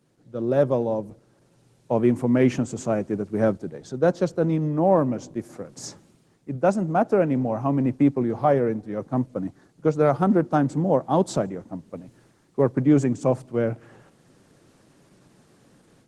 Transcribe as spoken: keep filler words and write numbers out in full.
the level of, of information society that we have today. So that's just an enormous difference. It doesn't matter anymore how many people you hire into your company, because there are a hundred times more outside your company who are producing software,